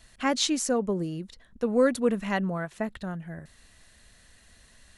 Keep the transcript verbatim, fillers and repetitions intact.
Had she so believed, the words would have had more effect on her.